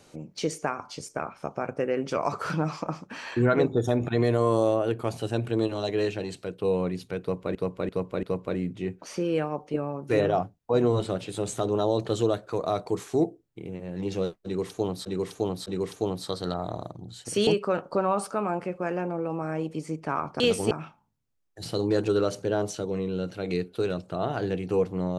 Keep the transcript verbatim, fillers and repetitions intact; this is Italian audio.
Ci sta, ci sta, fa parte del gioco, no? Sicuramente sempre meno, costa sempre meno la Grecia rispetto, rispetto a, Pari- a, Pari- a, Pari- a Parigi. Sì, ovvio, ovvio. Vera. Poi non lo so, ci sono stato una volta solo a, Co- a Corfù, eh, l'isola di Corfù, non so di Corfù, non so di Corfù, non so se la, se- Sì, forse co- conosco, ma anche quella non l'ho mai visitata. Sì, la sì. conosco. È stato un viaggio della speranza con il traghetto, in realtà, al ritorno